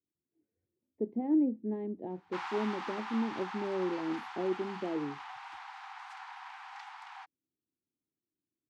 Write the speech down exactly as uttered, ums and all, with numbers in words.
The town is named after former Governor of Maryland Odin Berry.